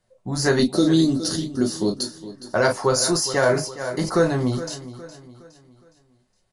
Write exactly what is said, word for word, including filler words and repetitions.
Vous avez commis une triple faute, à la fois sociale, économique